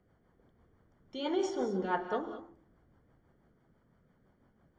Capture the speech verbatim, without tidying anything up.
¿Tienes un gato?